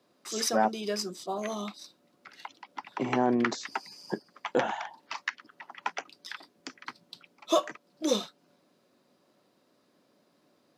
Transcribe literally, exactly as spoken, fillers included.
Please somebody doesn't fall off. And uh, huh.